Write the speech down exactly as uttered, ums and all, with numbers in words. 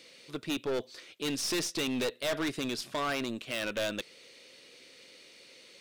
the people insisting that everything is fine in Canada and the